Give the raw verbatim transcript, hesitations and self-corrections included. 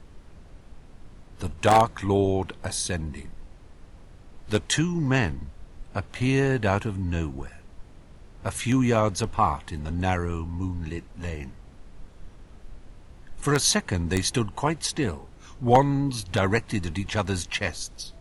The Dark Lord ascending. The two men appeared out of nowhere, a few yards apart in the narrow moonlit lane. For a second they stood quite still, wands directed at each other's chests,